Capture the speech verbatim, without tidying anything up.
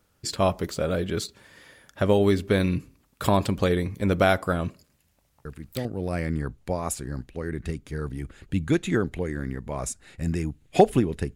These topics that I just have always been contemplating in the background. If you don't rely on your boss or your employer to take care of you, be good to your employer and your boss, and they hopefully will take